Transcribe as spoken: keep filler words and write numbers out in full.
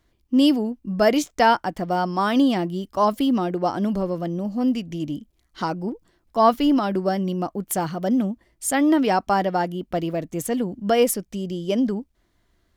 ನೀವು ಬರಿಸ್ಟಾ ಅಥವಾ ಮಾಣಿಯಾಗಿ ಕಾಫಿ ಮಾಡುವ ಅನುಭವವನ್ನು ಹೊಂದಿದ್ದೀರಿ ಹಾಗೂ ಕಾಫಿ ಮಾಡುವ ನಿಮ್ಮ ಉತ್ಸಾಹವನ್ನು ಸಣ್ಣ ವ್ಯಾಪಾರವಾಗಿ ಪರಿವರ್ತಿಸಲು ಬಯಸುತ್ತೀರಿ ಎಂದು